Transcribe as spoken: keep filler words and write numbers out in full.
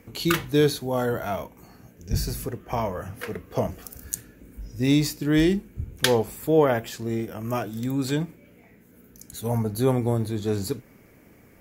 Keep this wire out. This is for the power, for the pump. These three, well, four actually, I'm not using. So what I'm gonna do, I'm going to just zip